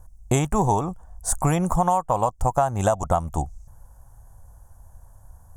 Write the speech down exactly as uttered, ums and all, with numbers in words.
এইটো হ'ল স্ক্ৰীনখনৰ তলত থকা নীলা বুটামটো।